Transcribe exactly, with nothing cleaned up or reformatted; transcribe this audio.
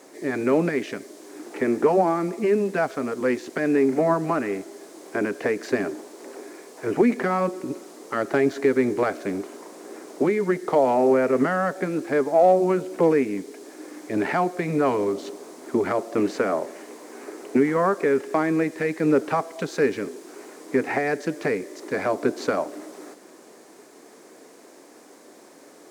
and no nation can go on indefinitely spending more money than it takes in. As we count our Thanksgiving blessings, we recall that Americans have always believed in helping those who help themselves. New York has finally taken the tough decision it had to take to help itself.